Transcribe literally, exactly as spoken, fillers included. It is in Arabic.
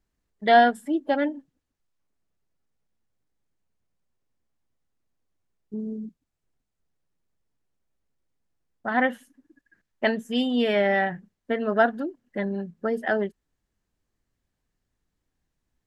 ده في كمان. مم، بعرف. كان في آه، فيلم برضو كان كويس قوي.